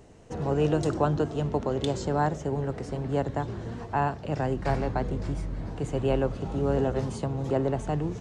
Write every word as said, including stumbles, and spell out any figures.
Modelos de cuánto tiempo podría llevar según lo que se invierta a erradicar la hepatitis, que sería el objetivo de la Organización Mundial de la Salud.